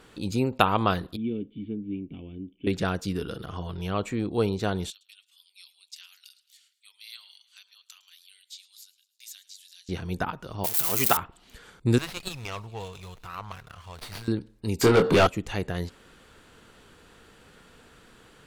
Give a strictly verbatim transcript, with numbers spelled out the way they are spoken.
已经打满一二剂，甚至已经打完追加剂的人，然后你要去问一下你身边的朋友或家人有没有还没有打满一二剂或是第三剂追加剂还没打的，赶快去打。你的这些疫苗如果有打满，其实你真的不要去太担心。